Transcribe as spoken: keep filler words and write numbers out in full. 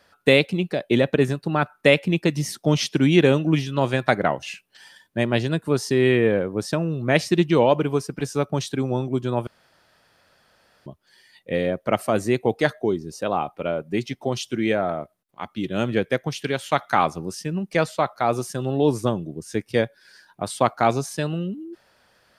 técnica, ele apresenta uma técnica de construir ângulos de noventa graus. Né? Imagina que você, você é um mestre de obra e você precisa construir um ângulo de noventa graus é, para fazer qualquer coisa, sei lá, para desde construir a, a pirâmide até construir a sua casa. Você não quer a sua casa sendo um losango, você quer a sua casa sendo um